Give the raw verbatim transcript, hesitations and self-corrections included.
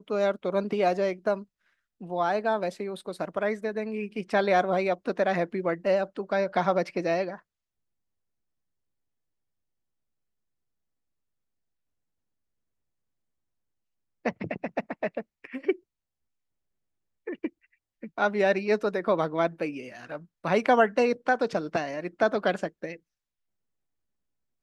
तो यार तुरंत ही आ जाए एकदम। वो आएगा वैसे ही उसको सरप्राइज दे देंगे कि चल यार भाई अब तो तेरा हैप्पी बर्थडे है, अब तू का, कहाँ बच के जाएगा। अब यार ये तो देखो भगवान पे ही है यार, अब भाई का बर्थडे इतना तो चलता है यार, इतना तो कर सकते हैं।